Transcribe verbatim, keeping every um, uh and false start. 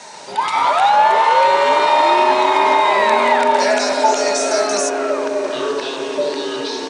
And I fully expect us.